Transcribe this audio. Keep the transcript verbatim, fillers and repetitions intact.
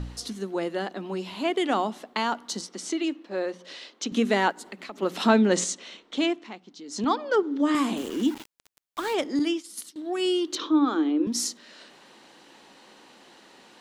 of the weather, and we headed off out to the city of Perth to give out a couple of homeless care packages. And on the way, I at least three times